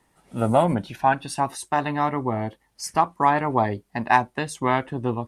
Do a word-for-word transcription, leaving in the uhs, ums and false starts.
The moment you find yourself spelling out a word, stop right away and add this word to the vocabulary.